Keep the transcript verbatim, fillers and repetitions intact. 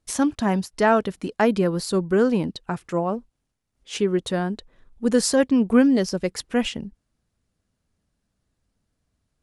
sometimes doubt if the idea was so brilliant, after all," she returned, with a certain grimness of expression.